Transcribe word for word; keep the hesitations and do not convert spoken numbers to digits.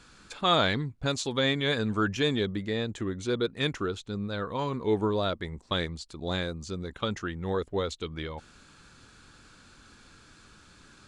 time, Pennsylvania and Virginia began to exhibit interest in their own overlapping claims to lands in the country northwest of the Ohio.